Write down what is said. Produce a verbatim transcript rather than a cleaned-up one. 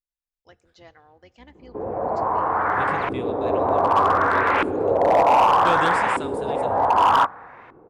like in general. They kind of feel bored to me. They can feel it, but I don't like it. No, there's just some cities that